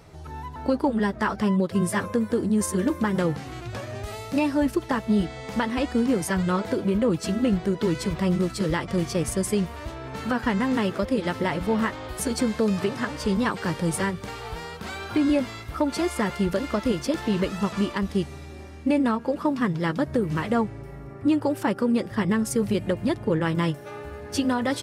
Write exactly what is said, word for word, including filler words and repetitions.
Cuối cùng là tạo thành một hình dạng tương tự như sứa lúc ban đầu. Nghe hơi phức tạp nhỉ, bạn hãy cứ hiểu rằng nó tự biến đổi chính mình từ tuổi trưởng thành ngược trở lại thời trẻ sơ sinh. Và khả năng này có thể lặp lại vô hạn, sự trường tồn vĩnh hằng chế nhạo cả thời gian. Tuy nhiên, không chết già thì vẫn có thể chết vì bệnh hoặc bị ăn thịt, nên nó cũng không hẳn là bất tử mãi đâu. Nhưng cũng phải công nhận khả năng siêu việt độc nhất của loài này. Chính nó đã